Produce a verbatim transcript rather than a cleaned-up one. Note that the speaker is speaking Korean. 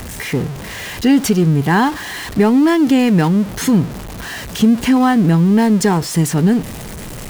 마스크를 드립니다. 명란계의 명품 김태환 명란젓에서는